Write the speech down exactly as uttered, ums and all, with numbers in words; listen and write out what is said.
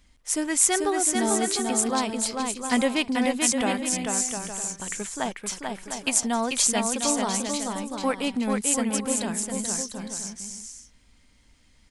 So the symbol so the of knowledge is light, is light, and of ignorance darkness. But reflect, reflect. Is knowledge sensible light, or ignorance sensible darkness?